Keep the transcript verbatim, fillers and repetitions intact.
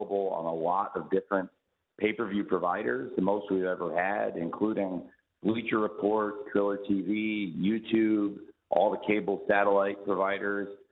on a lot of different pay-per-view providers, the most we've ever had, including Bleacher Report, Triller T V, YouTube, all the cable satellite providers.